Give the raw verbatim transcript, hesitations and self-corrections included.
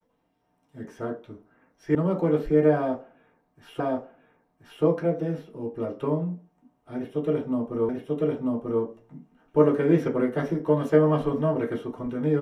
exacto. Sí, no me acuerdo si era Sa- Sócrates o Platón, Aristóteles no, pero Aristóteles no, pero por lo que dice, porque casi conocemos más sus nombres que sus contenidos.